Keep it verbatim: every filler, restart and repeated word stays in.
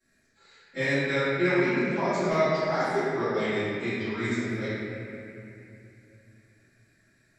And, uh, you know, it even talks about traffic related injuries and things.